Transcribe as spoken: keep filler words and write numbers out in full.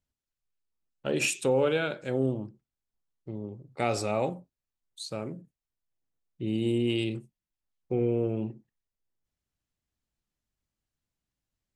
A história é um, um casal, sabe? E um,